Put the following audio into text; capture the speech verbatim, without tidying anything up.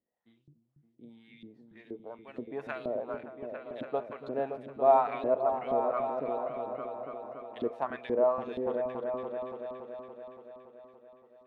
y eh, bueno, empieza la, la, el ciclo personal, va a dar la prueba, el examen de grado, el examen de grado.